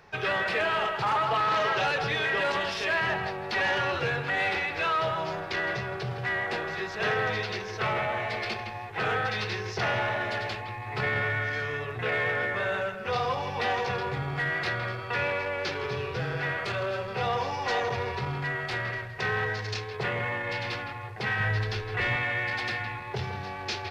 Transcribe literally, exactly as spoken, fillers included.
Don't care about that you don't share. Well, let me know. Just help you decide. Help you decide. You'll never know. You'll never know.